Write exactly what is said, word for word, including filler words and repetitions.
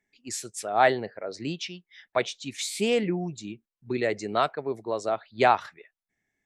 и социальных различий, почти все люди были одинаковы в глазах Яхве.